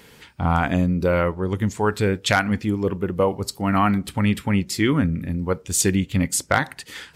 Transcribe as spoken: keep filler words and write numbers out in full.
Uh, and uh, we're looking forward to chatting with you a little bit about what's going on in twenty twenty-two and, and what the city can expect.